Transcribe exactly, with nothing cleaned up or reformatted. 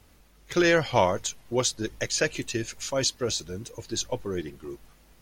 Clare Hart was the executive vice president of this operating group.